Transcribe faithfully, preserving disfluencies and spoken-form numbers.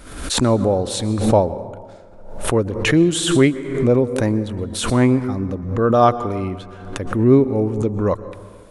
Snowballs soon followed, for the two sweet little things would swing on the burdock leaves that grew over the brook.